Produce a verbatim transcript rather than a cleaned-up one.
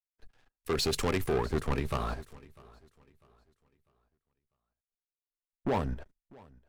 verses twenty-four through twenty-five. one.